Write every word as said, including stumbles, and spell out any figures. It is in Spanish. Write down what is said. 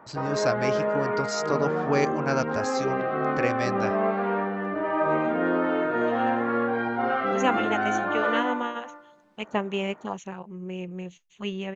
Unidos a México, entonces todo fue una adaptación tremenda. O sea, imagínate, si yo nada más me cambié de casa, me, me fui a